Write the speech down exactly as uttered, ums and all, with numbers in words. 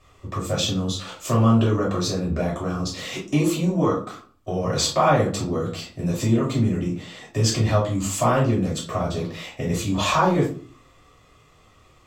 professionals from underrepresented backgrounds. If you work or aspire to work in the theater community, this can help you find your next project. And if you hire